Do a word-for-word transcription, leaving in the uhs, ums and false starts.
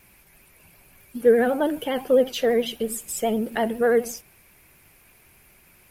The Roman Catholic Church is Saint Edward's.